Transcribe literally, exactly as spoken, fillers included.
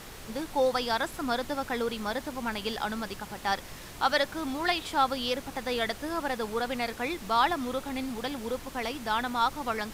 கோவை அரசு மருத்துவக் கல்லூரி மருத்துவமனையில் அனுமதிக்கப்பட்டார். அவருக்கு மூளைச்சாவு ஏற்பட்டதை அடுத்து அவரது உறவினர்கள் பாலமுருகனின் உடல் உறுப்புகளை தானமாக வழங்கி